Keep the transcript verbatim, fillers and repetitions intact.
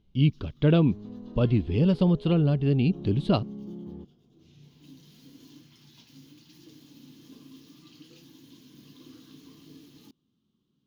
ఈ కట్టడం పదివేల సంవత్సరాల నాటిదని తెలుసా?